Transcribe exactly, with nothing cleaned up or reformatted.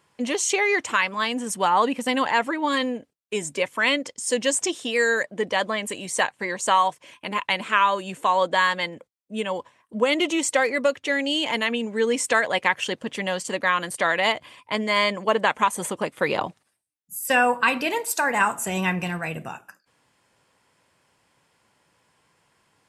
And just share your timelines as well, because I know everyone is different. So just to hear the deadlines that you set for yourself and and how you followed them, and, you know, when did you start your book journey? And I mean, really start, like actually put your nose to the ground and start it. And then what did that process look like for you? So I didn't start out saying I'm going to write a book.